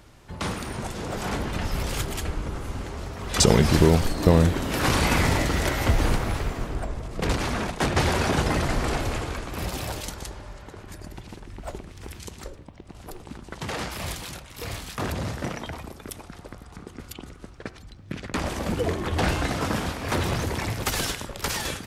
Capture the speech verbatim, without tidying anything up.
So many people going.